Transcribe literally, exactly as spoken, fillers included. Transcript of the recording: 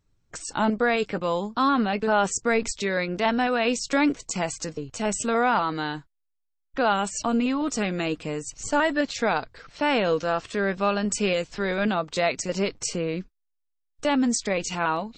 Unbreakable armor glass breaks during demo. A strength test of the Tesla armor glass on the automaker's Cybertruck failed after a volunteer threw an object at it to demonstrate how